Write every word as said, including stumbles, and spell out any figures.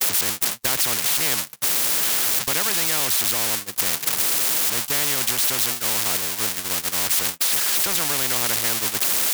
and that's on him. But everything else is all on McDaniel. McDaniel just doesn't know how to really run an offense. Doesn't really know how to handle the